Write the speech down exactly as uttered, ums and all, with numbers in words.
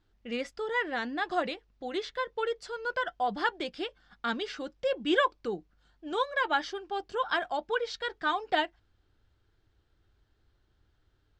রেস্তোরাঁর রান্নাঘরে পরিষ্কার পরিচ্ছন্নতার অভাব দেখে আমি সত্যিই বিরক্ত। নোংরা বাসনপত্র আর অপরিষ্কার কাউন্টার